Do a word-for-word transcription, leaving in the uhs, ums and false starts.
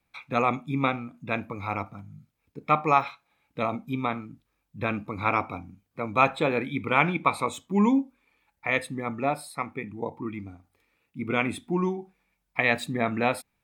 dalam iman dan pengharapan. Tetaplah dalam iman dan pengharapan. Kita membaca dari Ibrani pasal sepuluh ayat sembilan belas sampai dua puluh lima. Ibrani sepuluh ayat sembilan belas